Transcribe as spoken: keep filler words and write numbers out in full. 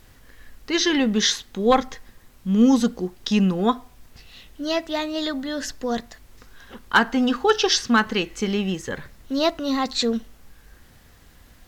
Ты же любишь спорт, музыку, кино. Нет, я не люблю спорт. А ты не хочешь смотреть телевизор? Нет, не хочу.